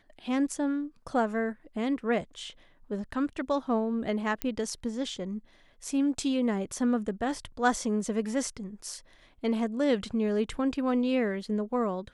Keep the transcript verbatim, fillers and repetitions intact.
Handsome, clever, and rich, with a comfortable home and happy disposition, seemed to unite some of the best blessings of existence, and had lived nearly twenty-one years in the world